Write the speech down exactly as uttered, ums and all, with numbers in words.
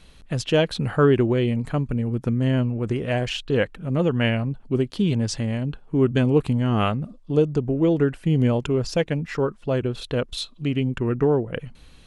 As Jackson hurried away in company with the man with the ash stick, another man, with a key in his hand, who had been looking on, led the bewildered female to a second short flight of steps leading to a doorway.